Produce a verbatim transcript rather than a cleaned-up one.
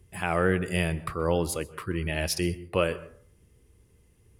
Howard and Pearl is like pretty nasty, but